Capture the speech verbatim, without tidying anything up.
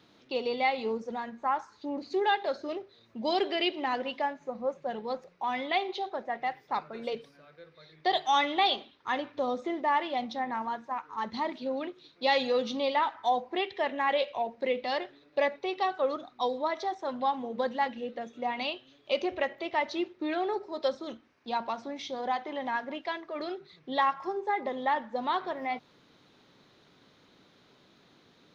केलेल्या योजनांचा सुडसुडाट असून गोरगरीब नागरिकांसह सर्वच ऑनलाईनच्या कचाट्यात सापडलेत. तर ऑनलाईन आणि तहसीलदार यांच्या नावाचा आधार घेऊन या योजनेला ऑपरेट करणारे ऑपरेटर प्रत्येकाकडून अव्वाच्या सव्वा मोबदला घेत असल्याने येथे प्रत्येकाची पिळवणूक होत असून यापासून शहरातील नागरिकांकडून लाखोंचा डल्ला जमा करण्यात